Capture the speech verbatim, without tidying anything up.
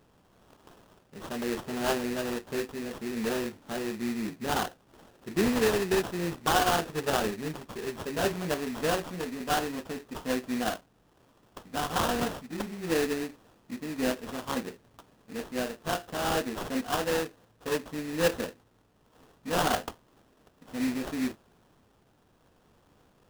And somebody is coming out of the United States and that's even very higher beauty is not. The beauty of the medicine is biological value. It's the measurement of the investment of your body in the fifty percent or not. The highest beauty rating you can get is a hundred. And if you have a peptide or some other protein lipid, not. Can you just see